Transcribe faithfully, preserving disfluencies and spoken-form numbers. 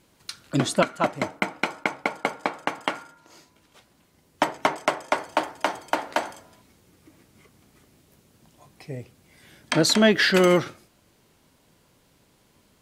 and you start tapping. Okay, let's make sure